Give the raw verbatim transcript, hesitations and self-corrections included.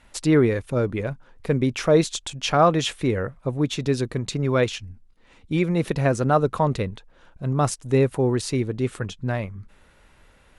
Stereophobia can be traced to childish fear of which it is a continuation, even if it has another content and must therefore receive a different name.